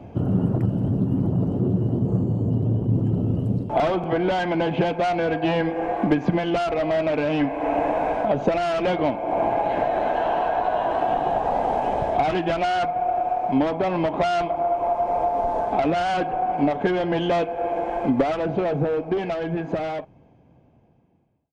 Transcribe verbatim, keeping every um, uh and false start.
औज़ु बिल्लाहि मिनश शैतानिर रजीम बिस्मिल्लाहिर रहमानिर रहीम अस्सलामु अलैकुम। आली जनाब मोहतरम मुकाम अलहाज नक़ीब मिल्लत बारिश असदुद्दीन अवैसी साहब